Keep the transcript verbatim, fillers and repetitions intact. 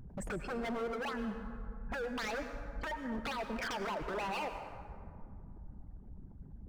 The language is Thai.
สุดเพียงวันนี้หรือยังรู้ไหมท่านกลายเป็นข่าวใหญ่ไปแล้ว